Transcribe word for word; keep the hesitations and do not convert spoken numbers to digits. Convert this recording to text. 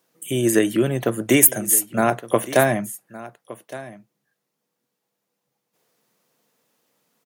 E is a unit of distance, not of time.